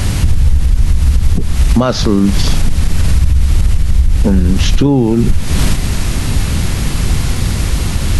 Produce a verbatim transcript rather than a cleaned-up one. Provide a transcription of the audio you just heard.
muscles and stool